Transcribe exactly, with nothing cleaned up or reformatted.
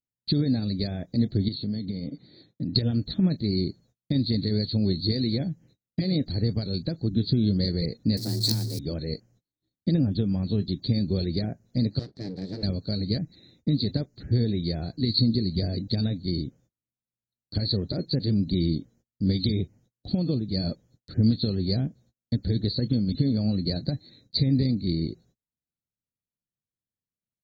Juvenile any position again, Delam Tamati, engine direction with Jelia, any Tareparal Dakudu you may be Nesan Yore. In another Manzoji Kengolia, any Kavakalia, in Jeta Pelia, Lichingelia, Janagi, Kaisota Zatimgi, Megi, Kondolia, Primizolia, and Pergasaki Mikionoliata, Chendengi.